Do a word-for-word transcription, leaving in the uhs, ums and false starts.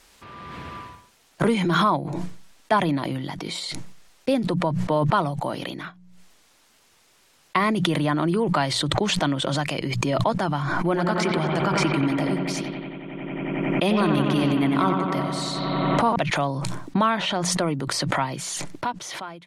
Ryhmä Hau. Tarinayllätys. Pentu poppoo palokoirina. Äänikirjan on julkaissut kustannusosakeyhtiö Otava vuonna kaksituhattakaksikymmentäyksi. Englanninkielinen alkuteos Paw Patrol Marshall Storybook Surprise. Pups Fight